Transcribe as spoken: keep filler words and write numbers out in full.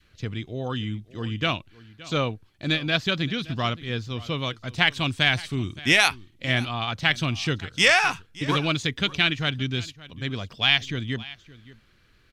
activity, or you or you don't. So, and, then, and that's the other thing too that's been brought up is sort of like a tax on fast food. Yeah. And uh, a tax on sugar. Yeah. Because I want to say Cook County tried to do this maybe like last year or the year.